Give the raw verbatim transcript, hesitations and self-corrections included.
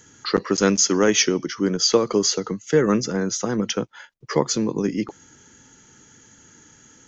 It represents the ratio between a circle's circumference and its diameter approximately equal.